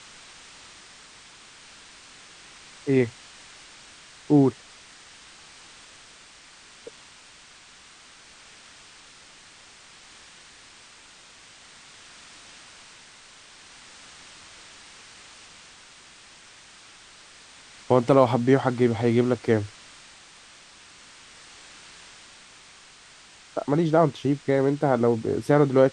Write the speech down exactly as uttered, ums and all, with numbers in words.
ايه؟ قول. هو انت لو حبيه هتجيب هيجيب لك كام؟ لا ماليش دعوه انت شايف كام، انت لو ب- سعره دلوقتي